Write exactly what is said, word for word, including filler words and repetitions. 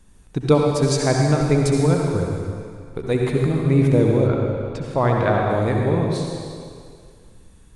The doctors had nothing to work with, but they could not leave their work to find out why it was.